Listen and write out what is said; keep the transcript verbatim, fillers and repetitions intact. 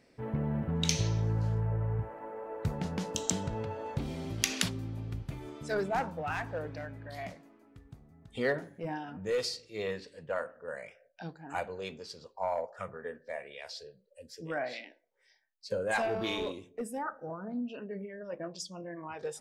So is that black or a dark gray? Here? Yeah. This is a dark gray. Okay. I believe this is all covered in fatty acid exudates. Right. So that so will be... Is there orange under here? Like, I'm just wondering why this